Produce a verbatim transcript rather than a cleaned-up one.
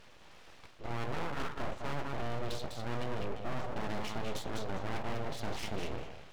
Whenever after five hours running in both directions was the right intersection,